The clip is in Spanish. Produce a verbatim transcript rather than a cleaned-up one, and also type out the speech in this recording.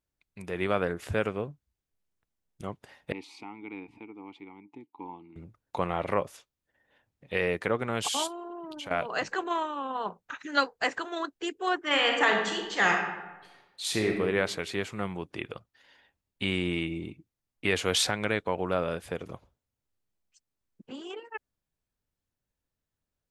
deriva del cerdo, ¿no? Es sangre de cerdo, básicamente, con, con arroz. Eh, creo que no es, o sea, Oh, es como, no, es como un tipo de salchicha. sí, podría ser, sí es un embutido. Y, y eso es sangre coagulada de cerdo. Mira,